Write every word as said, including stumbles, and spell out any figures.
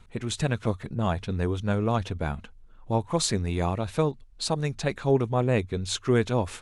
It was ten o'clock at night and there was no light about. While crossing the yard I felt something take hold of my leg and screw it off.